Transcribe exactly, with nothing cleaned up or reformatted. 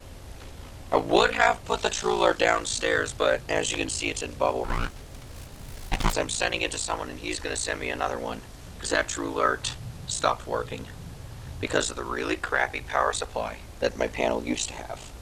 I would have put the Truler downstairs, but as you can see, it's in bubble wrap. Because I'm sending it to someone and he's going to send me another one. Because that TrueAlert stopped working. Because of the really crappy power supply that my panel used to have.